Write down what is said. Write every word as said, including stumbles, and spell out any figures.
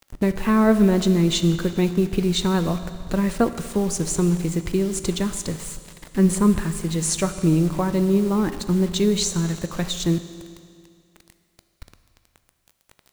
No power of imagination could make me pity Shylock, but I felt the force of some of his appeals to justice, and some passages struck me in quite a new light on the Jewish side of the question.